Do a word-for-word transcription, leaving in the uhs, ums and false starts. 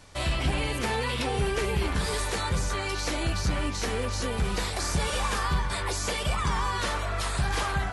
Shake, shake, shake, shake, shake.